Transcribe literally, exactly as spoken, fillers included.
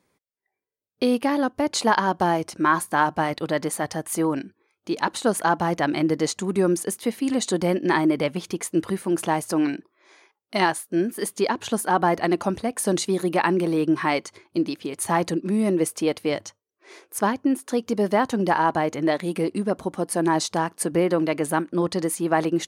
Egal ob Bachelorarbeit, Masterarbeit oder Dissertation. Die Abschlussarbeit am Ende des Studiums ist für viele Studenten eine der wichtigsten Prüfungsleistungen. Erstens ist die Abschlussarbeit eine komplexe und schwierige Angelegenheit, in die viel Zeit und Mühe investiert wird. Zweitens trägt die Bewertung der Arbeit in der Regel überproportional stark zur Bildung der Gesamtnote des jeweiligen